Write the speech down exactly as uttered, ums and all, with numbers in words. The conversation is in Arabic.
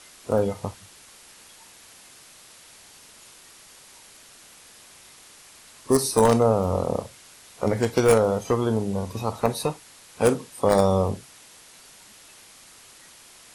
ايوه فاهم. بص هو انا انا كده كده شغلي من تسعة لخمسة. حلو. ف